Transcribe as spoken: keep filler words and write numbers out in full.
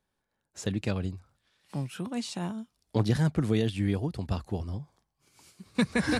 Salut Caroline. Bonjour Richard. On dirait un peu le voyage du héros, ton parcours, non?